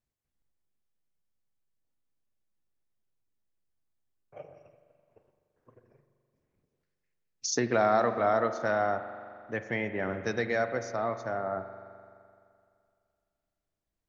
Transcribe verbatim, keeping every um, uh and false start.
Sí, claro, claro, o sea, definitivamente te queda pesado, o sea,